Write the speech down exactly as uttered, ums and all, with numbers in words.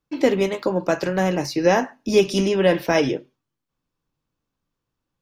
Interviene como patrona de la ciudad y equilibra el fallo.